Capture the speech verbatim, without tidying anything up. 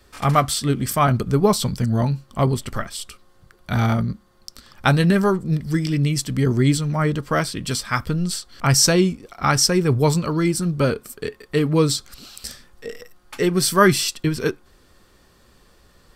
I'm absolutely fine, but there was something wrong. I was depressed. Um, and there never really needs to be a reason why you're depressed. It just happens. I say I say there wasn't a reason, but it, it was it, it was very it was. A,